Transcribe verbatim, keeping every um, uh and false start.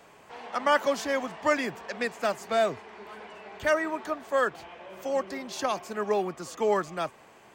And Mark O'Shea was brilliant amidst that spell. Kerry would convert fourteen shots in a row into scores in that